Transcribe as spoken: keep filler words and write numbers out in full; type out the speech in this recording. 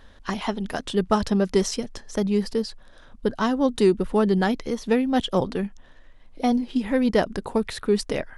"I haven't got to the bottom of this yet," said Eustace, "but I will do before the night is very much older," and he hurried up the corkscrew stair.